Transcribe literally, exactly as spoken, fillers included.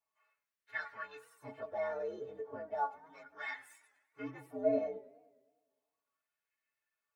California's Central Valley, and the Corn Belt in the Midwest. Davis Lynn